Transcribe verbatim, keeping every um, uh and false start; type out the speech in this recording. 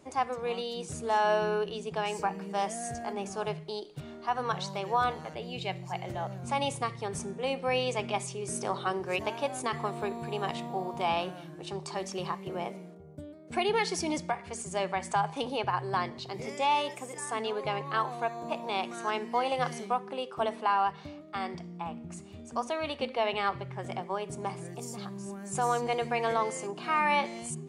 to have a really slow, easygoing breakfast, and they sort of eat however much they want, but they usually have quite a lot. Sunny's snacking on some blueberries. I guess he's still hungry. The kids snack on fruit pretty much all day, which I'm totally happy with. Pretty much as soon as breakfast is over, I start thinking about lunch. And today, because it's sunny, we're going out for a picnic. So I'm boiling up some broccoli, cauliflower, and eggs. It's also really good going out because it avoids mess in the house. So I'm going to bring along some carrots,